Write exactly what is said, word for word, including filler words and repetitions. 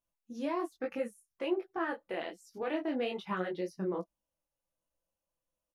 Yes, because think about this. What are the main challenges for